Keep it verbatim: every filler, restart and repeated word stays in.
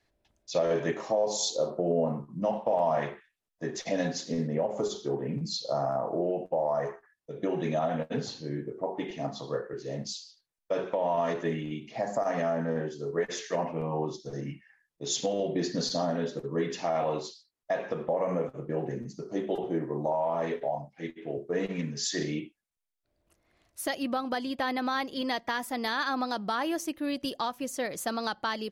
So the costs are borne not by the tenants in the office buildings uh, or by the building owners who the Property Council represents, but by the cafe owners, the restaurateurs, the, the small business owners, the retailers at the bottom of the buildings, the people who rely on people being in the city. Sa ibang balita naman, inatasan na ang mga biosecurity officer sa mga paliparan